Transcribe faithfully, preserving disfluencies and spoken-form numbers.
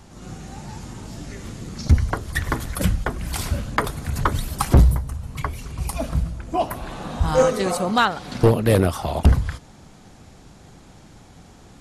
啊，这个球慢了。不，练得好。